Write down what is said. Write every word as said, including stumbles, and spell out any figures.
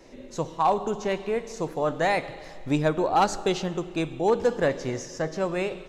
So how to check it? So for that we have to ask patient to keep both the crutches such a way